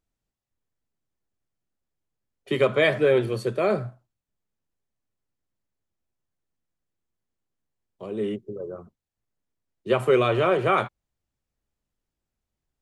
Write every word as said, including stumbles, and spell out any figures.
Fica perto de onde você tá? Olha aí que legal. Já foi lá já? Já?